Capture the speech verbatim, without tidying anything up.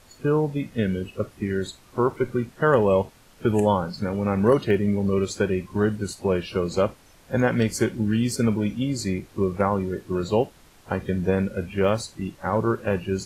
till the image appears perfectly parallel to the lines. Now when I'm rotating, you'll notice that a grid display shows up, and that makes it reasonably easy to evaluate the result. I can then adjust the outer edges